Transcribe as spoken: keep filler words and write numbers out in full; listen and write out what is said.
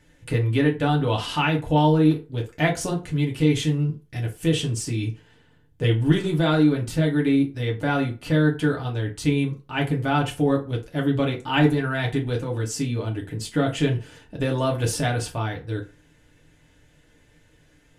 can get it done to a high quality with excellent communication and efficiency. They really value integrity. They value character on their team. I can vouch for it with everybody I've interacted with over at C U Under Construction. They love to satisfy their